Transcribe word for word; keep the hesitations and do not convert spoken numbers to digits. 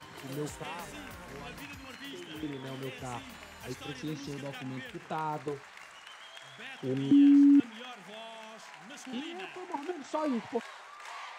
o meu carro, ele, né, o meu carro, aí preencher o documento quitado. E foi mais ou menos só isso, pô.